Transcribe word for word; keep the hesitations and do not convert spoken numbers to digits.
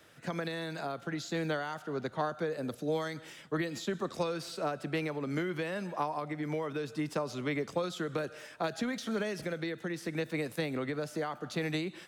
coming in uh, pretty soon thereafter with the carpet and the flooring. We're getting super close uh, to being able to move in. I'll, I'll give you more of those details as we get closer, but uh, two weeks from today is gonna be a pretty significant thing. It'll give us the opportunity